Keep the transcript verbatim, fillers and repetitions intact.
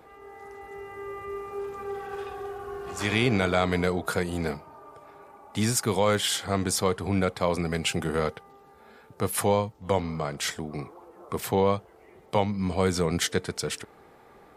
Sirenenalarm in der Ukraine. Dieses Geräusch haben bis heute Hunderttausende Menschen gehört, bevor Bomben einschlugen, bevor Bomben Häuser und Städte zerstörten.